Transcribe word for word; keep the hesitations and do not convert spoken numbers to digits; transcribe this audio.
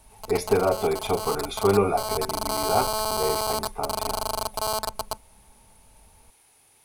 Este dato echó por el suelo la credibilidad de esta instancia.